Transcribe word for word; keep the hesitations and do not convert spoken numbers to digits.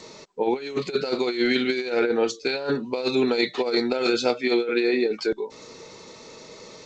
Hogei urtetako ibilbidearen ostean, badu nahikoa indar desafio berriei heltzeko.